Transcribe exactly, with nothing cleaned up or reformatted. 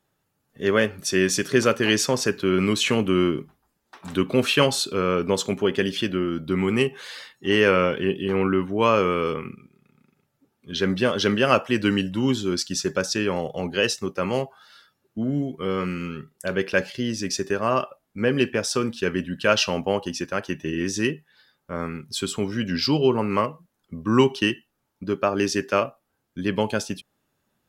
Et ouais, c'est, c'est très intéressant cette notion de, de confiance euh, dans ce qu'on pourrait qualifier de, de monnaie. Et, euh, et, et on le voit, euh, j'aime bien, j'aime bien rappeler deux mille douze, ce qui s'est passé en, en Grèce notamment, où euh, avec la crise, et cetera, même les personnes qui avaient du cash en banque, et cetera, qui étaient aisées, euh, se sont vues du jour au lendemain bloquées de par les États, les banques institutionnelles.